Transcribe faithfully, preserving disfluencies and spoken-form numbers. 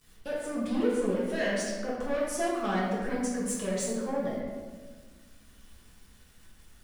It flew beautifully at first, but pulled so hard the prince could scarcely hold it.